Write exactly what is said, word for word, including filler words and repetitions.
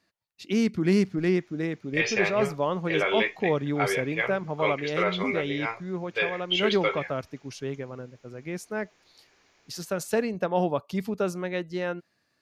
És épül, épül, épül, épül, épül, és az van, hogy ez akkor jó szerintem, ha valami ennyire épül, hogyha valami nagyon katartikus vége van ennek az egésznek, és aztán szerintem ahova kifut, az meg egy ilyen